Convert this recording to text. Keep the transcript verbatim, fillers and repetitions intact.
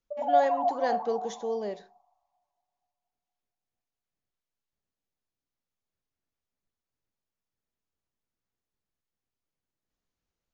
Não é muito grande, pelo que eu estou a ler.